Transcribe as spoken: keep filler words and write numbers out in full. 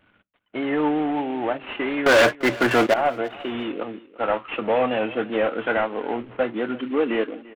Eu achei, a época que eu jogava, eu achei, eu jogava futebol, né? Eu, joguei, eu jogava ou de zagueiro ou de goleiro.